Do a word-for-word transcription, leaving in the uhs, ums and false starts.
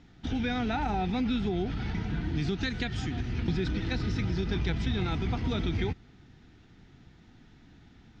Trouvé un là à vingt-deux euros, des hôtels capsules. Je vous expliquerai ce que c'est que des hôtels capsules, il y en a un peu partout à Tokyo.